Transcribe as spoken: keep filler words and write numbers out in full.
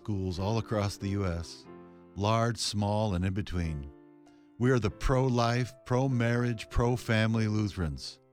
schools all across the U S, large, small, and in between. We are the pro-life, pro-marriage, pro-family Lutherans.